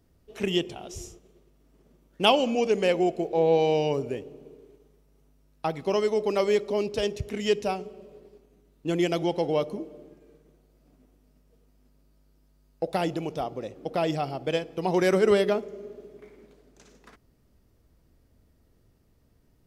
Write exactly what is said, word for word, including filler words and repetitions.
creators. Now umuthi me guku othe. Agikorwo wi guku na wi content creator, nyonie na guoko gwaku. Okai de mutabure. Okai haha mbere. Tumahure ruhi rwega.